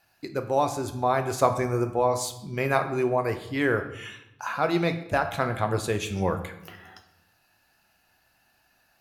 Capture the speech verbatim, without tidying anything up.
the boss's mind to something that the boss may not really want to hear. How do you make that kind of conversation work?